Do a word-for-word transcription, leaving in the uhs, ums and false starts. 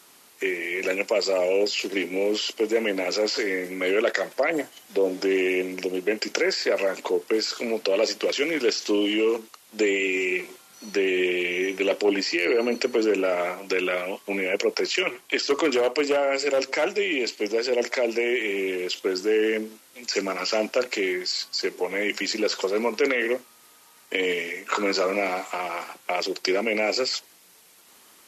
Eh, el año pasado sufrimos pues, de amenazas en medio de la campaña, donde en el dos mil veintitrés se arrancó pues, como toda la situación y el estudio de, de, de la policía y obviamente pues, de, la, de la unidad de protección. Esto conlleva pues, ya ser alcalde y después de ser alcalde, eh, después de Semana Santa, que es, se pone difícil las cosas en Montenegro, eh, comenzaron a, a, a surtir amenazas.